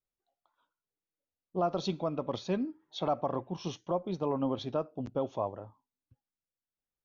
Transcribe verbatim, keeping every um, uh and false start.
L'altre cinquanta per cent serà per recursos propis de la Universitat Pompeu Fabra.